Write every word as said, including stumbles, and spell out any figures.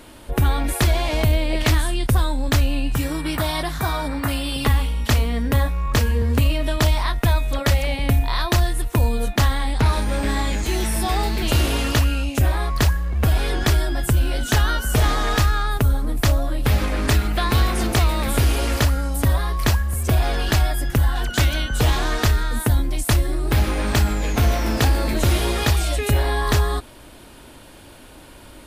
Promises, how you told me you'll be there to hold me. I cannot believe the way I fell for it. I was a fool to buy all the lies you sold me. Drop when will my teardrops stop falling for you? Falling for you. Tuck steady as a clock. Drip drop, and someday soon. Oh, drip drop.